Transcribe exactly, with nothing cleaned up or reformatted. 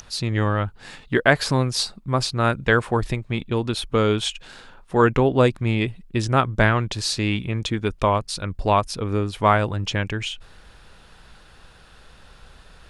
Signora, your excellence must not therefore think me ill-disposed, for a dolt like me is not bound to see into the thoughts and plots of those vile enchanters.